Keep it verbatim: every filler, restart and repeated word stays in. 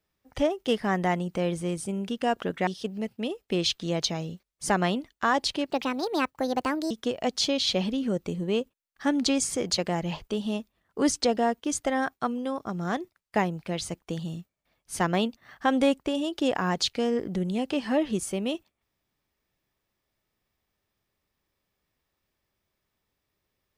ہے کہ خاندانی طرز زندگی کا پروگرام کی خدمت میں پیش کیا جائے۔ سامعین، آج کے پروگرام میں میں آپ کو یہ بتاؤں گی کہ اچھے شہری ہوتے ہوئے ہم جس جگہ رہتے ہیں اس جگہ کس طرح امن و امان قائم کر سکتے ہیں۔ سامعین، ہم دیکھتے ہیں کہ آج کل دنیا کے ہر حصے میں